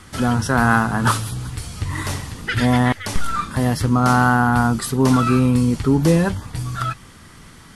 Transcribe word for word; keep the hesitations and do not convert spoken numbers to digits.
lang sa ano. Kaya, kaya sa mga gusto ko maging YouTuber,